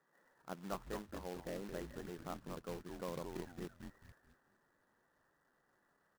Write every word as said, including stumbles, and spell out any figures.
had nothing the whole game, basically, apart from the goals he scored, obviously.